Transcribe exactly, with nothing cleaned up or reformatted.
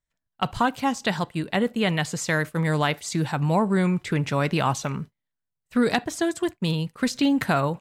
a podcast to help you edit the unnecessary from your life so you have more room to enjoy the awesome. Through episodes with me, Christine Koh,